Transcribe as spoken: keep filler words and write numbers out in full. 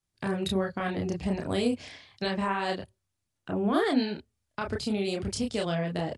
um, to work on independently. And I've had uh, one opportunity in particular that